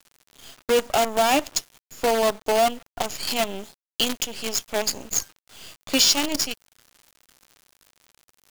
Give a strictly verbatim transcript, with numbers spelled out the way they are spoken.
We've arrived for a born of him into his presence. Christianity